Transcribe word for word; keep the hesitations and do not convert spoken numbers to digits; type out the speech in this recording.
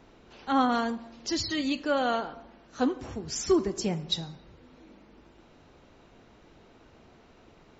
呃，这是一个很朴素的见证。